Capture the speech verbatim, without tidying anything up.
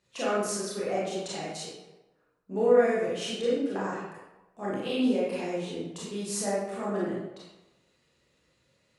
chances were agitating. Moreover, she didn't like, on any occasion, to be so prominent.